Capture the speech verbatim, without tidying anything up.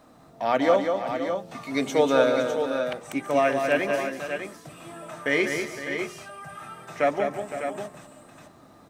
Audio. Audio. Audio. You can control, you can control the, the equalizer settings. settings. Bass. Bass. Treble. Treble.